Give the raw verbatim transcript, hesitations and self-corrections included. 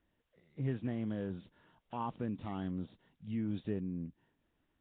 his name is oftentimes used in